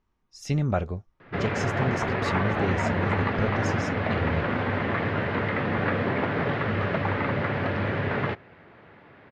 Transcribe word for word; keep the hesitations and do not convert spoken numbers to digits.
Sin embargo, ya existen descripciones de escenas de prótesis en Homero.